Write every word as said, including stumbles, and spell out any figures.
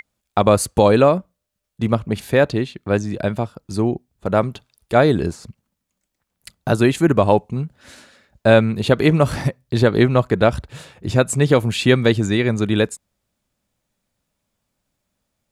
Aber Spoiler, die macht mich fertig, weil sie einfach so verdammt geil ist. Also ich würde behaupten, ähm, ich habe eben noch, ich habe eben noch gedacht, ich hatte es nicht auf dem Schirm, welche Serien so die letzten